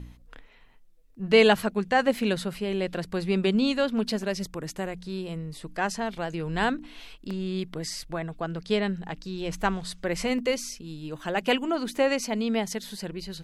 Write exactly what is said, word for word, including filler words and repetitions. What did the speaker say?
de la Facultad de Filosofía y Letras. Pues bienvenidos, muchas gracias por estar aquí en su casa, Radio UNAM, y pues bueno, cuando quieran, aquí estamos presentes y ojalá que alguno de ustedes se anime a hacer su servicio social.